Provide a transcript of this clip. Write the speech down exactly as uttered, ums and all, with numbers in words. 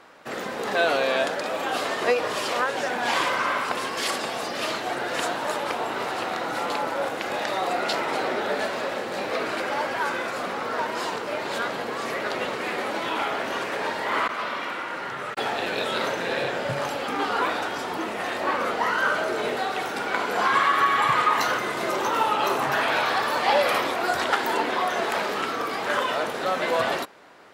Hell yeah. Wait,